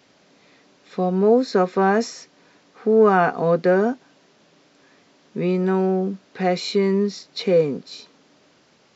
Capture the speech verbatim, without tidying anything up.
for most of us who are older we know passions change